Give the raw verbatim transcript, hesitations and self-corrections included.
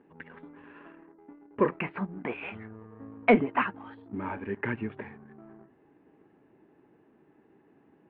propios, porque son de él, heredados. Madre, calle usted.